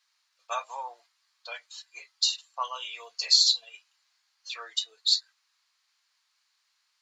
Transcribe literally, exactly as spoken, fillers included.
Above all, don't forget to follow your destiny through to its